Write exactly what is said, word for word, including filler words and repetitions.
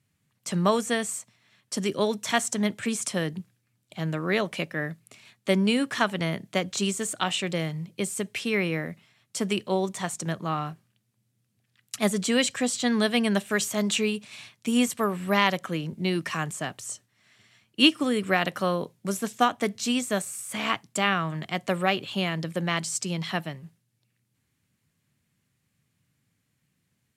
to Moses, to the Old Testament priesthood, and the real kicker, the new covenant that Jesus ushered in is superior to the Old Testament law. As a Jewish Christian living in the first century, these were radically new concepts. Equally radical was the thought that Jesus sat down at the right hand of the Majesty in heaven.